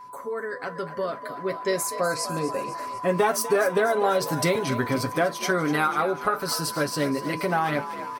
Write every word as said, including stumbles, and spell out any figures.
quarter of the book with this first movie. And that's that, therein lies the danger, because if that's true, now I will preface this by saying that Nick and I have